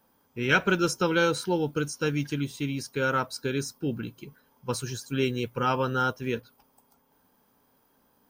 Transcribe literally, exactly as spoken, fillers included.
Я предоставляю слово представителю Сирийской Арабской Республики в осуществлении права на ответ.